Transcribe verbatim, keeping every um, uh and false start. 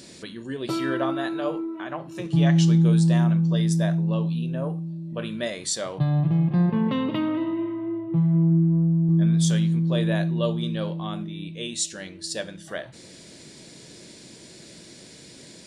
but you really hear it on that note. I don't think he actually goes down and plays that low E note, but he may, so... And so you can play that low E note on the A string, seventh fret.